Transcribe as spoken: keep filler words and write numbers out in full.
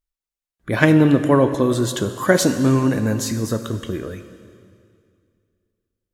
Behind them, the portal closes to a crescent moon and then seals up completely.